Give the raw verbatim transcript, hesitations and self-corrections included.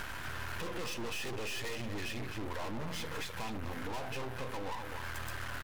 Totes les seves sèries i programes estan doblats al català.